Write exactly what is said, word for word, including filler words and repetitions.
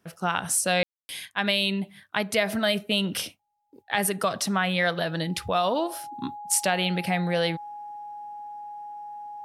of class. So, I mean, I definitely think as it got to my year eleven and twelve, studying became really